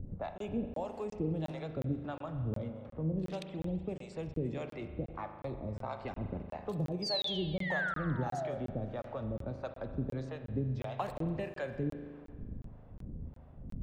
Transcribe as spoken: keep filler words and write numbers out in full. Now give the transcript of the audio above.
लेकिन और कोई स्टोर में जाने का कभी इतना मन हुआ ही नहीं। तो मैंने सोचा क्यों ना इस पर रिसर्च करी जाए और देखते हैं एप्पल ऐसा क्या करता है। तो बाहर की सारी चीज़ एकदम ट्रांसपेरेंट ग्लास की होती है ताकि आपको अंदर का सब अच्छी तरह से दिख जाए। और इंटर करते ही